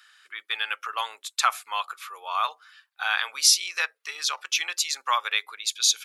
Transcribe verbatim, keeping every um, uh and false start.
We've been in a prolonged tough market for a while, uh, and we see that there's opportunities in private equity, specifically